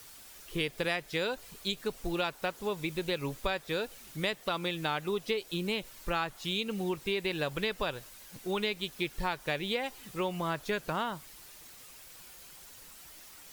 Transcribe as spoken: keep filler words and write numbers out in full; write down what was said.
खेतरै च इक पुरातत्वविद दे रूपा च, में तमिलनाडु च इ'नें प्राचीन मूर्तियें दे लब्भने पर उ'नें गी किट्ठा करियै रोमांचत आं।